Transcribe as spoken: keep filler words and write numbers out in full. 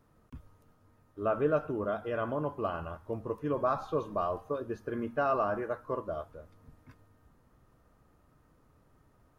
La velatura era monoplana, con profilo basso a sbalzo ed estremità alari raccordate.